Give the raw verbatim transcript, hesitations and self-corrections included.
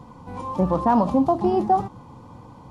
Reposamos un poquito